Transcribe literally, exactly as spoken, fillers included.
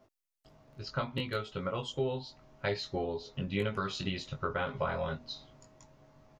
This company goes to middle schools, high schools, and universities to prevent violence.